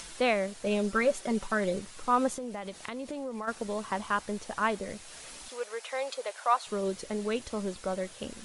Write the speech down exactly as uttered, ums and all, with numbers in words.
There, they embraced and parted, promising that if anything remarkable had happened to either, he would return to the crossroads and wait till his brother came.